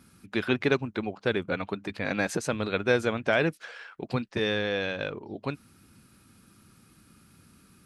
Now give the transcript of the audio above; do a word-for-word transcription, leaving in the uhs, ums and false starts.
غير كده كنت مغترب. انا كنت كان- انا اساسا من الغردقه زي ما انت عارف. وكنت وكنت